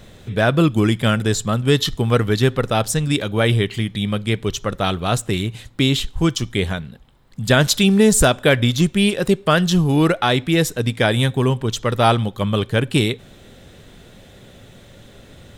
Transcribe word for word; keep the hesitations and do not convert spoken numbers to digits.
ਬੈਬਲ ਗੋਲੀकांड ਦੇ ਸੰਬੰਧ ਵਿੱਚ ਕੁੰਵਰ ਵਿਜੇ ਪ੍ਰਤਾਪ ਸਿੰਘ ਦੀ ਅਗਵਾਈ ਹੇਠਲੀ ਟੀਮ ਅੱਗੇ ਪੁੱਛ ਪੜਤਾਲ ਵਾਸਤੇ ਪੇਸ਼ ਹੋ ਚੁੱਕੇ ਹਨ। ਜਾਂਚ ਟੀਮ ਨੇ ਸਾਬਕਾ ਡੀ ਜੀ ਪੀ ਅਤੇ ਪੰਜ ਹੋਰ ਆਈ ਪੀ ਐਸ ਅਧਿਕਾਰੀਆਂ ਕੋਲੋਂ ਪੁੱਛ ਪੜਤਾਲ ਮੁਕੰਮਲ ਕਰਕੇ